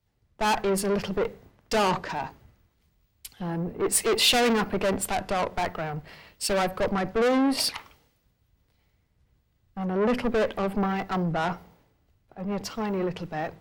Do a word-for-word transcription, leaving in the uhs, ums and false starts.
that is a little bit darker. Um, it's, it's showing up against that dark background. So I've got my blues and a little bit of my umber, only a tiny little bit.